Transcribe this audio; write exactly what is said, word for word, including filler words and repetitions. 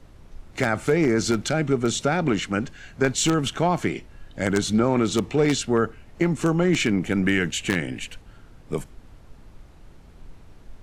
Cafe is a type of establishment that serves coffee and is known as a place where information can be exchanged. The